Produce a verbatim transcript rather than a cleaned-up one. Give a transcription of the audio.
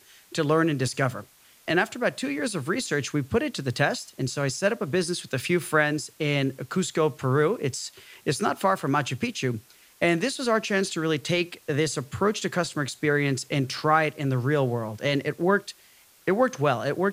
to learn and discover. And after about two years of research, we put it to the test. And so I set up a business with a few friends in Cusco, Peru. It's it's not far from Machu Picchu. And this was our chance to really take this approach to customer experience and try it in the real world. And it worked. It worked well. It worked